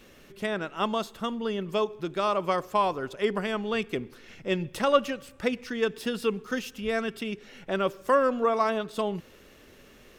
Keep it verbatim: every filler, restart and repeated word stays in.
Buchanan, I must humbly invoke the God of our fathers, Abraham Lincoln. Intelligence, patriotism, Christianity, and a firm reliance on